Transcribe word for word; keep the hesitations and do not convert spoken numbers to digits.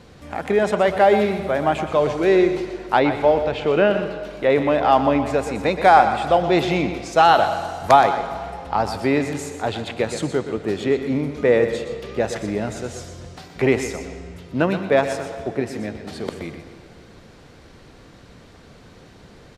A criança vai cair, vai machucar o joelho, aí volta chorando, e aí a mãe diz assim, vem cá, deixa eu dar um beijinho, Sara, vai. Às vezes a gente quer super proteger e impede que as crianças cresçam. Não impeça o crescimento do seu filho.